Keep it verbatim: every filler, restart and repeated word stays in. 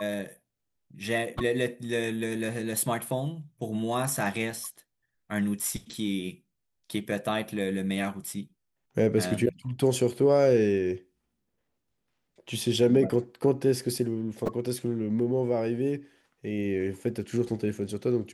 Euh, j'ai, le, le, le, le, le- le smartphone, pour moi, ça reste un outil qui est, qui est peut-être le, le meilleur outil. Ouais, parce que Euh, tu as tout le temps sur toi et tu sais jamais ouais. quand, quand est-ce que c'est le, enfin, quand est-ce que le moment va arriver. Et en fait, tu as toujours ton téléphone sur toi, donc